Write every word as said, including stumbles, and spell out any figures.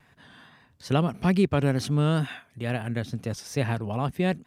Selamat pagi pada anda semua. Diharap anda sentiasa sihat walafiat